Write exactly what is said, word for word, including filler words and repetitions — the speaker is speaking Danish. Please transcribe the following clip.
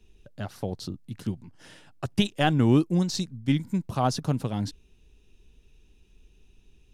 er fortid i klubben. Og det er noget, uanset hvilken pressekonference